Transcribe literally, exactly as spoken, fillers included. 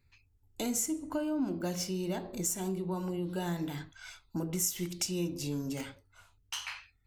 Ensibuko y'omugga Kiyira esangibwa mu Uganda mu disitulikiti y'e Jinja.